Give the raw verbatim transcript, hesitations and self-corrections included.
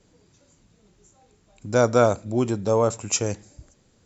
да да будет давай включай